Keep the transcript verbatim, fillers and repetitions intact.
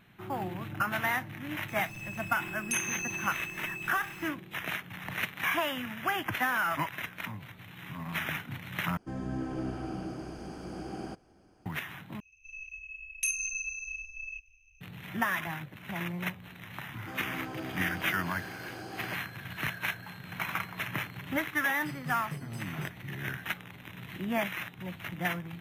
Pause on the last three steps as the butler reaches the cup. Cut to... Hey, wake up! Oh, oh, oh. Lie down for ten minutes. Yeah, I'd sure like that. Mister Ramsey's office. I'm not here. Yes, Mister Doty.